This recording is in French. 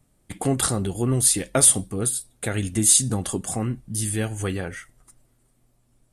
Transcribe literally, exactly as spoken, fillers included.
Il est contraint de renoncer à son poste car il décide d'entreprendre divers voyages.